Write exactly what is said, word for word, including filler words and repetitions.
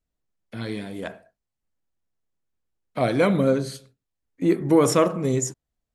Ai, ai, ai. Olha, mas e boa sorte nisso.